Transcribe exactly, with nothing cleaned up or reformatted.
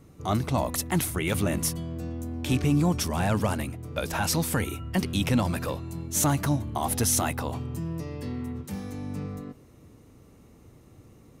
unclogged and free of lint. Keeping your dryer running, both hassle-free and economical, cycle after cycle.